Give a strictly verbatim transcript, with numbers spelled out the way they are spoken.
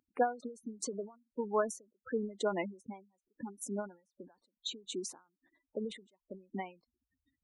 Girls listened to the wonderful voice of the prima donna whose name has become synonymous with that of Choo-Choo-san, the little Japanese maid.